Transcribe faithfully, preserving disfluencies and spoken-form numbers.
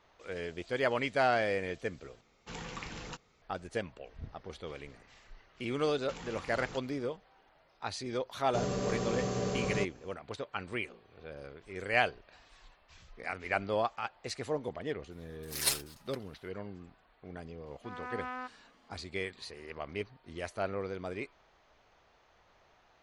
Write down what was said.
Eh, victoria bonita en el templo. At the temple, ha puesto Bellingham. Y uno de los que ha respondido ha sido Haaland, poniéndole increíble. Bueno, ha puesto unreal, o sea, irreal. Admirando a, a... Es que fueron compañeros en el Dortmund, estuvieron un año juntos, creo. Así que se llevan bien. Y ya están los del Madrid